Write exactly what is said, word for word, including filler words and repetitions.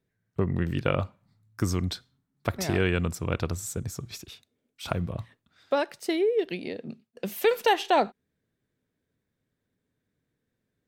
irgendwie wieder gesund. Bakterien ja. und so weiter, das ist ja nicht so wichtig. Scheinbar. Bakterien. Fünfter Stock.